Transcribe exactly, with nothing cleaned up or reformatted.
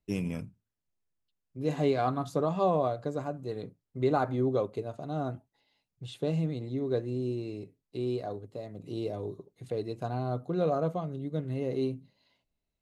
يعني. دي حقيقة. أنا بصراحة كذا حد بيلعب يوجا وكده، فأنا مش فاهم اليوجا دي إيه أو بتعمل إيه أو إيه فايدتها. أنا كل اللي أعرفه عن اليوجا إن هي إيه،